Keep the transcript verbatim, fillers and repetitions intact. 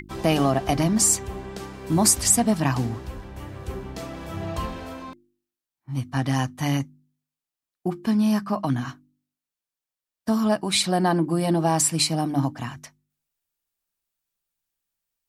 Taylor Adams, Most sebevrahů. Vypadáte úplně jako ona. Tohle už Lena Nguyenová slyšela mnohokrát.